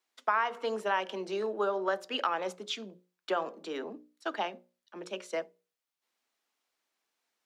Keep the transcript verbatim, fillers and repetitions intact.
five things that I can do. Well, let's be honest, that you don't do. It's okay. I'm going to take a sip.